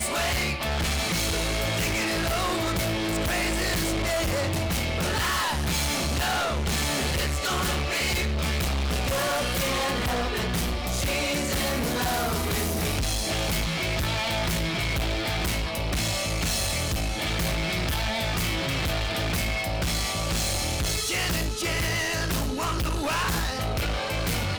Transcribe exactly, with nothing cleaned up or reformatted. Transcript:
swing, thinking it over, it's crazy to stay, but I know it's gonna be. Girl can't help it, she's in love with me. Jen and Jen, I wonder why